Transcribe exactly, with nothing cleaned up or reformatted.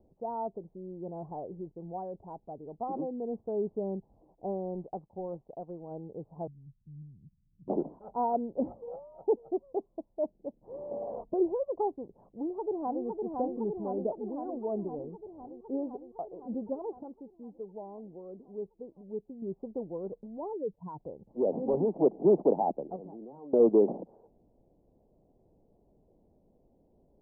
out that he, you know, ha- he's been wiretapped by the Obama mm-hmm. administration, and of course, everyone is having. um, but here's the question: we have been having this discussion this morning that we're wondering is uh, did Donald Trump just use the wrong word with the with the use of the word wiretapping? Yes. Well, here's what here's what happened. Okay. And we now know this.